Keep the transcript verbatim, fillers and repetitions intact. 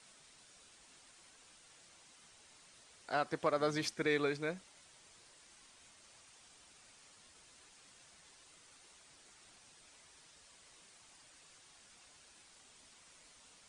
A temporada das estrelas, né?